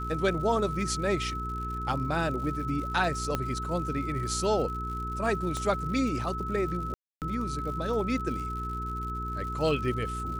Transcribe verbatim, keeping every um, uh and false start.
And when one of this nation, a man with the eyes of his country in his soul, tried to instruct me how to play the music of my own Italy, I called him a fool.